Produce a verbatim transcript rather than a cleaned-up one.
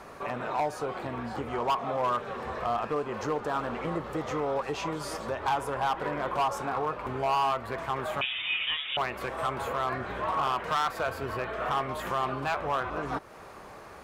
and also can give you a lot more uh, ability to drill down into individual issues that as they're happening across the network. Logs, it comes from points, it comes from uh, processes, it comes from network.